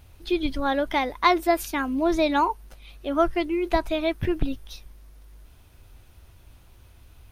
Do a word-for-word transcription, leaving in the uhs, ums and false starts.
L'Institut du droit local alsacien-mosellan est reconnu d'intérêt public.